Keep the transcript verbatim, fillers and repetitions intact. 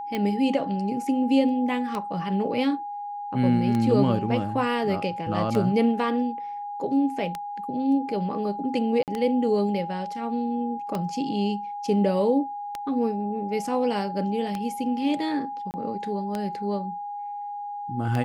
Thế mới huy động những sinh viên đang học ở Hà Nội á, học ở mấy Ừm, đúng rồi, trường đúng Bách rồi. Khoa rồi Đó, kể cả là nó đó. trường Nhân văn, cũng phải cũng kiểu mọi người cũng tình nguyện lên đường để vào trong Quảng Trị chiến đấu. Xong rồi về sau là gần như là hy sinh hết á. Trời ơi thương ơi là thương. Mà hay